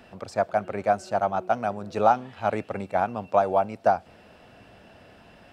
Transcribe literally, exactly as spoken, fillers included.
mempersiapkan pernikahan secara matang, namun jelang hari pernikahan mempelai wanita